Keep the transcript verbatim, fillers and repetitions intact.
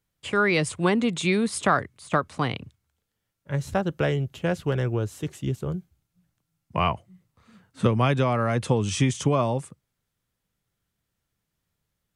curious, when did you start start playing? I started playing chess when I was six years old. Wow. So my daughter, I told you, she's twelve.